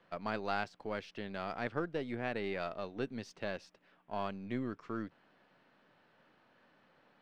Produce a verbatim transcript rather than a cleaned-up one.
Uh, my last question, uh, I've heard that you had a, uh, a litmus test on new recruits.